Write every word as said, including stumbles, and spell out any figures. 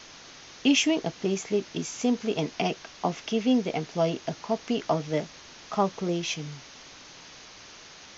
Issuing a payslip is simply an act of giving the employee a copy of the calculation.